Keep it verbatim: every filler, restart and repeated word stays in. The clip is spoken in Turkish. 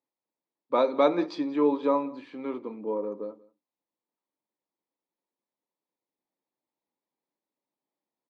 Ben ben de Çince olacağını düşünürdüm bu arada.